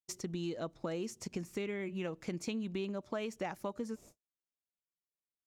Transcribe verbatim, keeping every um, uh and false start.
to be a place to consider, you know, continue being a place that focuses